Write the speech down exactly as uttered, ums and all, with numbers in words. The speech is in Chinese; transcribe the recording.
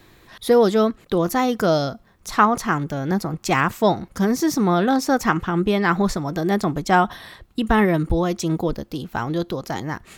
所以我就躲在一个操场的那种夹缝，可能是什么垃圾场旁边啊或什么的那种比较一般人不会经过的地方，我就躲在那。